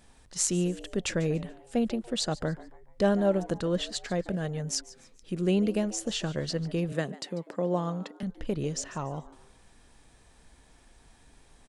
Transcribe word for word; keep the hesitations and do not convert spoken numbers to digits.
Deceived, betrayed, fainting for supper, done out of the delicious tripe and onions, he leaned against the shutters and gave vent to a prolonged and piteous howl.